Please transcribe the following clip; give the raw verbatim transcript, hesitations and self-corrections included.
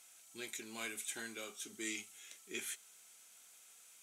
Lincoln might have turned out to be if